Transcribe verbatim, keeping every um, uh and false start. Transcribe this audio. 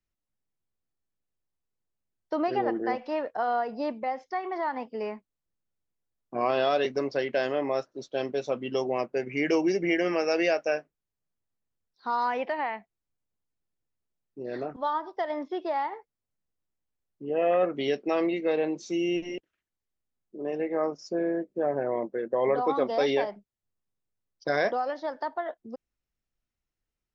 तुम्हें क्या क्या बोल रही लगता है हो? कि अ, ये बेस्ट टाइम है जाने के लिए? हाँ यार, एकदम सही टाइम है, मस्त। इस टाइम पे सभी लोग वहां पे, भीड़ होगी तो भीड़ में मजा भी आता है। हाँ ये तो है। ये है ना। वहां की करेंसी क्या है? यार वियतनाम की करेंसी मेरे ख्याल से क्या है, वहां पे डॉलर तो डोंग चलता है ही है। शायद। क्या है? डॉलर चलता है पर